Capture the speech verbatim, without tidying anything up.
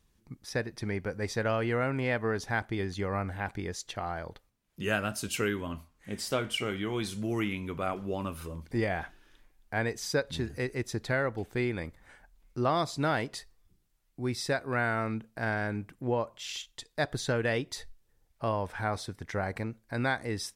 said it to me, but they said, oh, you're only ever as happy as your unhappiest child. Yeah, that's a true one. It's so true. You're always worrying about one of them. Yeah. And it's such a, it, it's a terrible feeling. Last night, we sat round and watched episode eight of House of the Dragon, and that is